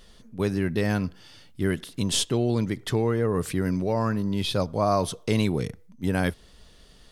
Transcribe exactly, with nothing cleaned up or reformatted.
Whether you're down, you're in Stawell in Victoria, or if you're in Warren in New South Wales, anywhere, you know,